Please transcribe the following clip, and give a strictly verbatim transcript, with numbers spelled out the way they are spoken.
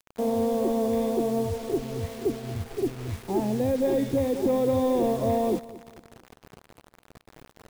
اهل بیت تو رو